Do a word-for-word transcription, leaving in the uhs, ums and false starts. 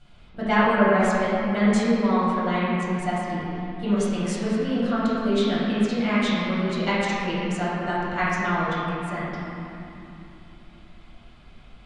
Without a respite, none too long for Lanyard's necessity, he must think swiftly in contemplation of instant action were he to extricate himself without the pack's knowledge and consent.